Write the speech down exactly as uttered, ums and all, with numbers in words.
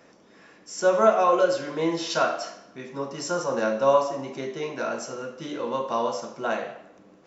Several outlets remain shut, with notices on their doors indicating the uncertainty over power supply.